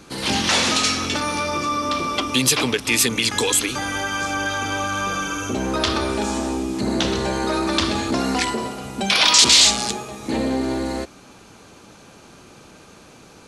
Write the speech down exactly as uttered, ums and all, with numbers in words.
¿Piensa convertirse en Bill Cosby?